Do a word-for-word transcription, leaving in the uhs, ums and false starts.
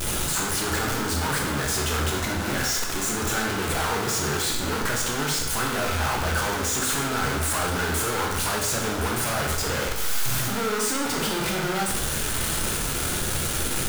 So is your company's marketing message on K P B S? Is it a time to make our listeners your customers? Find out how by calling six one nine, five nine four, five seven one five today. You're listening to K P B S.